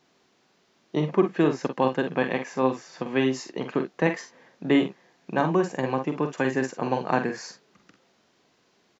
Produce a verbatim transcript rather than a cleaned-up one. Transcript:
Input fields supported by Excel surveys include text, date, numbers and multiple choices among others.